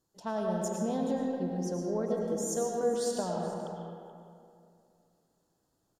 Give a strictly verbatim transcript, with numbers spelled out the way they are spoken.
battalion's commander, he was awarded the Silver Star.